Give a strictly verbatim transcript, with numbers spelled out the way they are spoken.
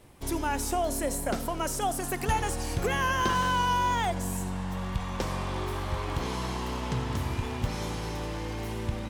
To my soul sister, for my soul sister Gladys Grace.